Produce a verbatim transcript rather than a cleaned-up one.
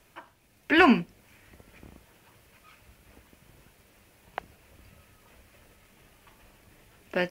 Bloem.